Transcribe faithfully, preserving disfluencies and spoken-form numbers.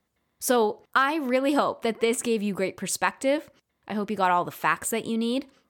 So I really hope that this gave you great perspective. I hope you got all the facts that you need.